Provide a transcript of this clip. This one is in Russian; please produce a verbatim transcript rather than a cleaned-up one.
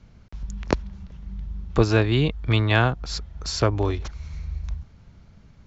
позови меня с собой